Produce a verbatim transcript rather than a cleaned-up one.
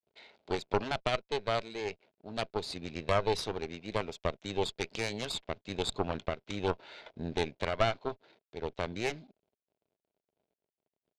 Pues por una parte darle una posibilidad de sobrevivir a los partidos pequeños, partidos como el Partido del Trabajo, pero también